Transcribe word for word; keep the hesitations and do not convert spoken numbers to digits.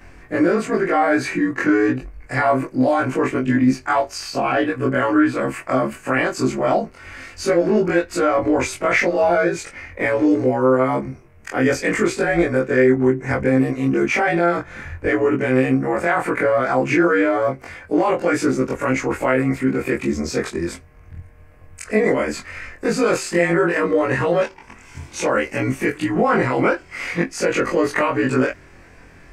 And those were the guys who could have law enforcement duties outside the boundaries of, of France as well. So a little bit uh, more specialized and a little more, um, I guess, interesting in that they would have been in Indochina, they would have been in North Africa, Algeria, a lot of places that the French were fighting through the fifties and sixties. Anyways, this is a standard M one helmet, sorry, M fifty-one helmet. It's such a close copy to the